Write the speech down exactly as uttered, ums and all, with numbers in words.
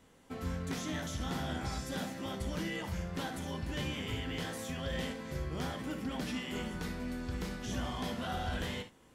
Tu chercheras un taf pas trop dur, pas trop payé mais assuré, un peu planqué. J'emballe.